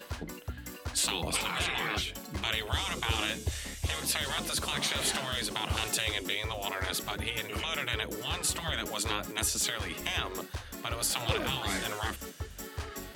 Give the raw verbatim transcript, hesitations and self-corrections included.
So, uh, but he wrote about it. He, so he wrote this collection of stories about hunting and being in the wilderness, but he included in it one story that was not necessarily him, but it was someone else. And